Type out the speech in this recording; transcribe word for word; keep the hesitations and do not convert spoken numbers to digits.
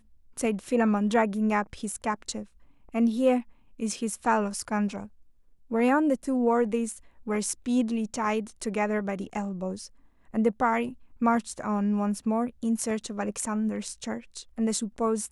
said Philammon, dragging up his captive, "and here is his fellow scoundrel." Whereon the two worthies were speedily tied together by the elbows, and the party marched on once more in search of Alexander's church and the supposed